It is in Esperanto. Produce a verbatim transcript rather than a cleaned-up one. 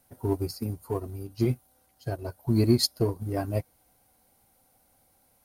povis informiĝi, ĉar la kuiristo ja ne